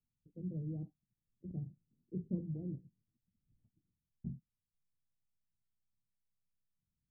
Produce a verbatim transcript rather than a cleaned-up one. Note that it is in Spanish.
en realidad, o sea, son buenos.